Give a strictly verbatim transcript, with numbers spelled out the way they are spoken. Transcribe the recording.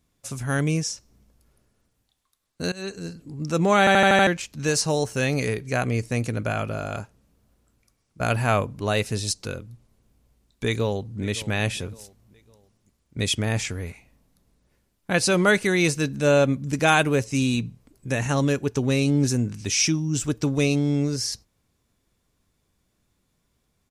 of Hermes. Uh, the more I researched this whole thing, it got me thinking about uh, about how life is just a big old big mishmash old, of old, old. mishmashery. All right, so Mercury is the, the the god with the the helmet with the wings and the shoes with the wings.